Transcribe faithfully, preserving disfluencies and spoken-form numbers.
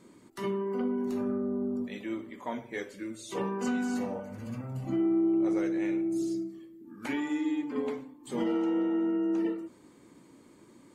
And you do you come here to do sol, si, sol. That's how it ends. Re, do, do.